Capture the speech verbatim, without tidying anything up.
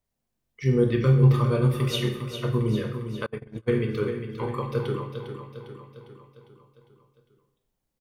Je me débat contre un mal infectieux, abominable, avec une nouvelle méthode, encore tâtonnante.